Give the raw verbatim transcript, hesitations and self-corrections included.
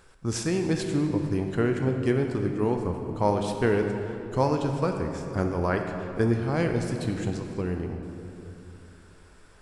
The same is true of the encouragement given to the growth of college spirit, college athletics, and the like in the higher institutions of learning.